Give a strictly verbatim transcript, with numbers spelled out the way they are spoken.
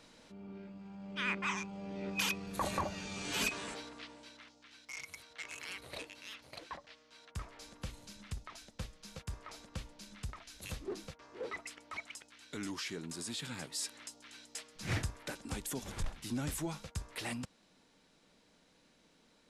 Lo schielen sie sich raus. Dat neut Wort, die neue Voix, klang.